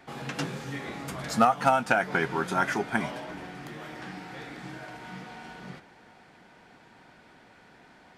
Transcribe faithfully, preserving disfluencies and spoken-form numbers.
It's not contact paper, it's actual paint.